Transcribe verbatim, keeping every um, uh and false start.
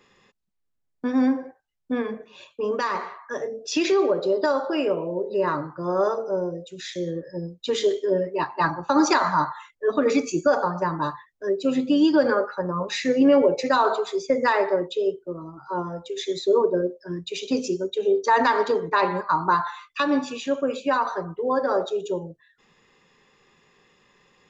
嗯哼，嗯，明白。呃，其实我觉得会有两个，呃，就是呃，就是呃两两个方向哈，呃，或者是几个方向吧。呃，就是第一个呢，可能是因为我知道，就是现在的这个呃，就是所有的呃，就是这几个，就是加拿大的这五大银行吧，他们其实会需要很多的这种